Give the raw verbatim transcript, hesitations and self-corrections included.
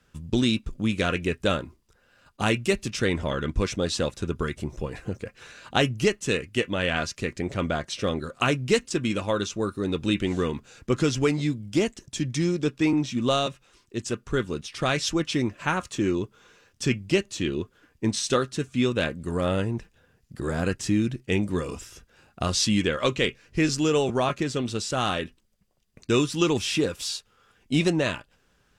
bleep, we got to get done. I get to train hard and push myself to the breaking point. Okay. I get to get my ass kicked and come back stronger. I get to be the hardest worker in the bleeping room, because when you get to do the things you love, it's a privilege. Try switching have to to get to and start to feel that grind, gratitude, and growth. I'll see you there. Okay, his little rockisms aside, those little shifts, even that,